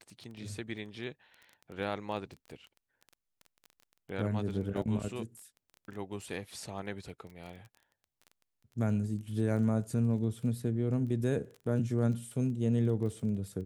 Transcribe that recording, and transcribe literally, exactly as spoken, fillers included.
ikinci ise birinci Real Madrid'dir. Real Bence de Madrid'in Real logosu Madrid. logosu efsane bir takım yani. Ben de Real Madrid'in logosunu seviyorum. Bir de ben Juventus'un yeni logosunu da seviyorum.